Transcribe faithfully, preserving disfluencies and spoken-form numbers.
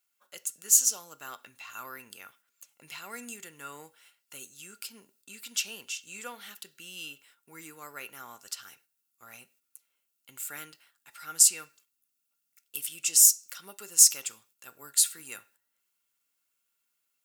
It's, this is all about empowering you. Empowering you to know that you can you can change. You don't have to be where you are right now all the time, all right? And friend, I promise you, if you just come up with a schedule that works for you,